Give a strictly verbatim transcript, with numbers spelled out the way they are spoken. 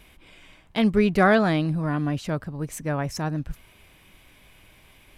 And Brie Darling, who were on my show a couple weeks ago, I saw them perform